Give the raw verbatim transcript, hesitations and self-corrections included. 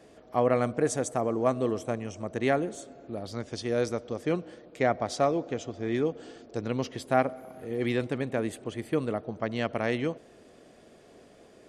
Ahora la empresa está evaluando los daños materiales, las necesidades de actuación, qué ha pasado, qué ha sucedido. Tendremos que estar, evidentemente, a disposición de la compañía para ello.